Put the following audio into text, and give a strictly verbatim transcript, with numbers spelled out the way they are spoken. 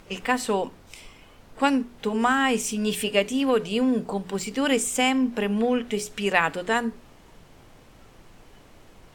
il caso quanto mai significativo di un compositore sempre molto ispirato, tanto